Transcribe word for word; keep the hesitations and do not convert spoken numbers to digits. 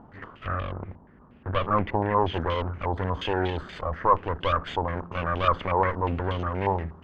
Um, about nineteen years ago, I was in a serious uh, forklift accident, and I lost my right little balloon on moon.